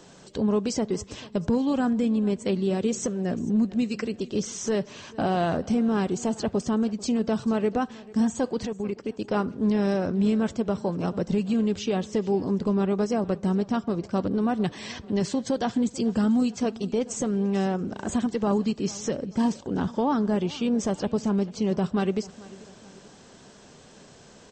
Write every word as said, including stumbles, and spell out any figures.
სტუმრობისათვის ბოლო რამდენიმე წელი არის მუდმივი კრიტიკის თემა არის სასწრაფო სამედიცინო დახმარება, განსაკუთრებული კრიტიკა მიემართება ხოლმე ალბათ რეგიონებში არსებულ მდგომარეობაზე, ალბათ დამეთანხმებით ქალბატონო მარინა, სულ ცოტა ხნის წინ გამოიცა კიდეც სახელმწიფო აუდიტის დასკვნა, ხო, ანგარიში სასწრაფო სამედიცინო დახმარების